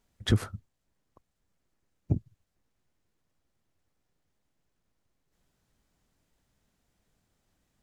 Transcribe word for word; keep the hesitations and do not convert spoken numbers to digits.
شوف.